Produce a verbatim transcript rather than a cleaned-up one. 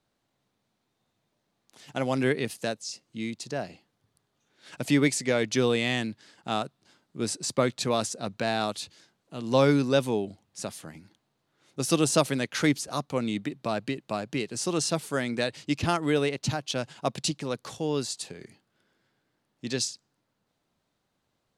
And I wonder if that's you today. A few weeks ago, Julianne uh, was spoke to us about a low-level suffering. The sort of suffering that creeps up on you bit by bit by bit. The sort of suffering that you can't really attach a, a particular cause to. You just